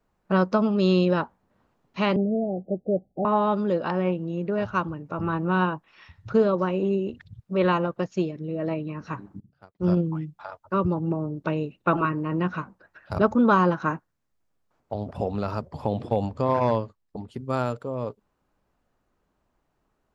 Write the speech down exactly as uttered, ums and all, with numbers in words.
เราต้องมีแบบแผนที่จะเก็บออมหรืออะไรอย่างนี้ด้วยค่ะเหมือนประมาณว่าเพื่อไว้เวลาเราเกษียณหรืออะไรเงี้ยค่ะครับครับอืมพอเห็นภาพครับก็มองมองไปประมาณนั้นนะคะแล้วคุณครับวาล่ะคะของผมเหรอครับของผมก็ผมคิดว่าก็